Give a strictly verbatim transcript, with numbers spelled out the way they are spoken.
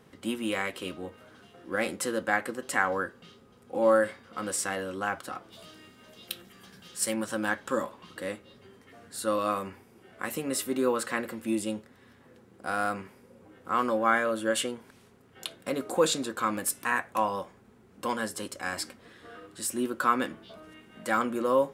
the D V I cable right into the back of the tower or on the side of the laptop. Same with a Mac Pro, okay? So um, I think this video was kind of confusing. Um, I don't know why I was rushing. Any questions or comments at all, don't hesitate to ask. Just leave a comment down below